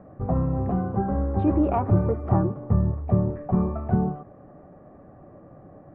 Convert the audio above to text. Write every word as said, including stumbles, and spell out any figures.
G P S system.